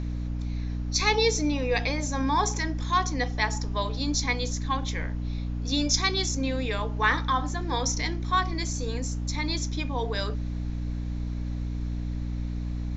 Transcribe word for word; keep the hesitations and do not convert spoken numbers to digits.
Chinese New Year is the most important festival in Chinese culture. In Chinese New Year, one of the most important things Chinese people will